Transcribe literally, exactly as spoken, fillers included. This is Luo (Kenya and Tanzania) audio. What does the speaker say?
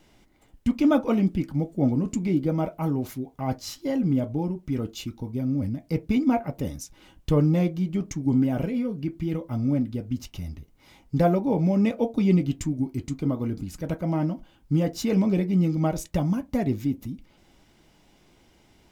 Tuke mag Olimpik mokwongo notugi e higa mar alufu achiel mia aboro piero ochiko gi ang'wen e piny mar Athens, to ne gi jotugo mia ariyo gi piero ang'wen gi abich kende. Ndalogo mon ne ok oyienegi tugo e tuke mag Olimpik. Kata kamano, mia achiel mong'ere gi nying mar Stamata Reviti